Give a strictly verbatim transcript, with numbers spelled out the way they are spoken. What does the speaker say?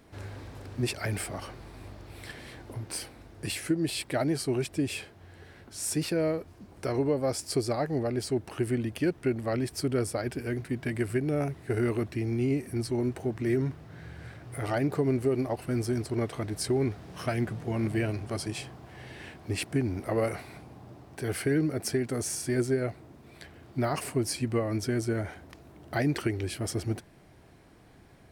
nicht einfach. Und ich fühle mich gar nicht so richtig sicher, darüber was zu sagen, weil ich so privilegiert bin, weil ich zu der Seite irgendwie der Gewinner gehöre, die nie in so ein Problem reinkommen würden, auch wenn sie in so einer Tradition reingeboren wären, was ich nicht bin. Aber der Film erzählt das sehr, sehr nachvollziehbar und sehr, sehr eindringlich, was das mit